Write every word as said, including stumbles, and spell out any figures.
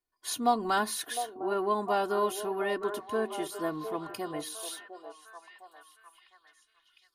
Smog masks were worn by those who were able to purchase them from chemists.